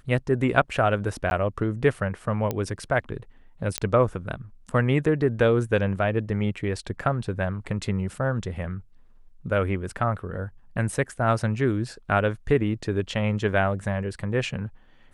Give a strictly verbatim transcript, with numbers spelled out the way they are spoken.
Yet did the upshot of this battle prove different from what was expected, as to both of them. For neither did those that invited Demetrius to come to them continue firm to him, though he was conqueror, and six thousand Jews, out of pity to the change of Alexander's condition,